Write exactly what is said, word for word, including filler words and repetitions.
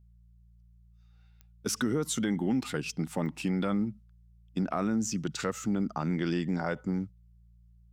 Es gehört zu den Grundrechten von Kindern, in allen sie betreffenden Angelegenheiten